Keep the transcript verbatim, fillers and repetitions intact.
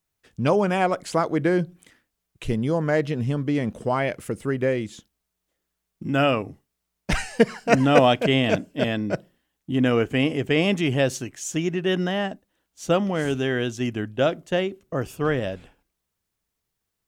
Knowing Alex like we do, can you imagine him being quiet for three days? No. No, I can't. And, you know, if if Angie has succeeded in that, somewhere there is either duct tape or thread.